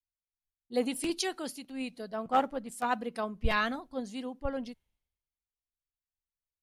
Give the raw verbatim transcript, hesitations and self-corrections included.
L'edificio è costituito da un corpo di fabbrica a un piano con sviluppo longitudinale.